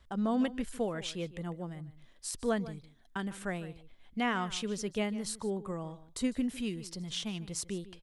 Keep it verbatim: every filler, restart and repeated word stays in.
A moment before she had been a woman, splendid, unafraid. Now she was again the schoolgirl, too confused and ashamed to speak.